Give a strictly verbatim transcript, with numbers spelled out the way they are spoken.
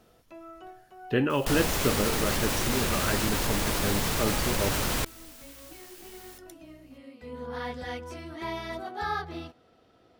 Denn auch Letztere überschätzen ihre eigene Kompetenz allzu oft. I'd like to have a Barbie.